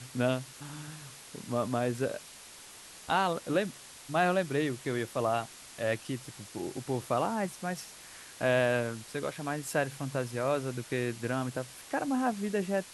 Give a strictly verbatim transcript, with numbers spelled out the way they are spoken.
Né? Ma- Mas, é, ah, lem... mas eu lembrei o que eu ia falar. É que, tipo, o o povo fala, ah, mas é, você gosta mais de série fantasiosa do que drama e tal. Cara, mas a vida já é